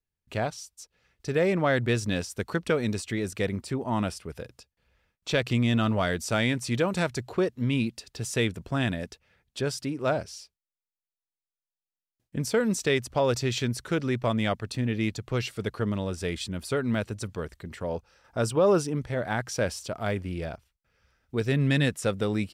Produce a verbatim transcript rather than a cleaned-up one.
Guests? Today in Wired Business, the crypto industry is getting too honest with it. Checking in on Wired Science, you don't have to quit meat to save the planet, just eat less. In certain states, politicians could leap on the opportunity to push for the criminalization of certain methods of birth control, as well as impair access to I V F. Within minutes of the leak